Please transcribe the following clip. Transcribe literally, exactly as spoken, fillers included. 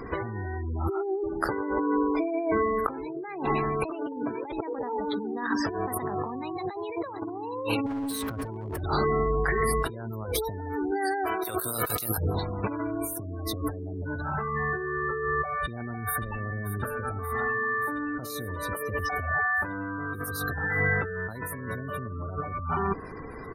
仕方ないだろ。ピアノは弾けない。曲は書けない。そんな状態なんだから。ピアノに触れる俺を見つけたのさ。歌詞を打ちつけてきて、いつしかあいつに元気にもらってる。